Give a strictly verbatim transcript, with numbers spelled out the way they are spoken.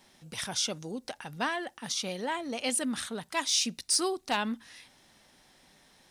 בחשבות, אבל השאלה לאיזה מחלקה שיפצו אותם